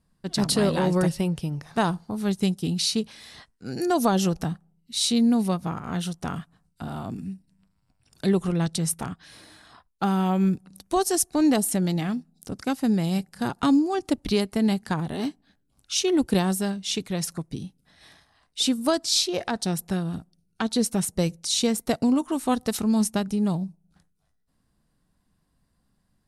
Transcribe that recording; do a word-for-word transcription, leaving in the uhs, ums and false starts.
Acel overthinking. Da, overthinking. Și nu vă ajută. Și nu vă va ajuta um, lucrul acesta. Um, pot să spun de asemenea, tot ca femeie, că am multe prietene care și lucrează și cresc copii. Și văd și această, acest aspect și este un lucru foarte frumos, dar din nou,